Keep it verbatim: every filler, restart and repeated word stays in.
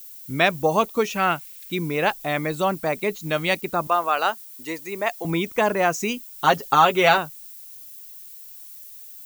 ਮੈਂ ਬਹੁਤ ਖੁਸ਼ ਹਾਂ ਕਿ ਮੇਰਾ ਐਮਾਜ਼ਾਨ ਪੈਕੇਜ ਨਵੀਆਂ ਕਿਤਾਬਾਂ ਵਾਲਾ, ਜਿਸ ਦੀ ਮੈਂ ਉਮੀਦ ਕਰ ਰਿਹਾ ਸੀ, ਅੱਜ ਆ ਗਿਆ।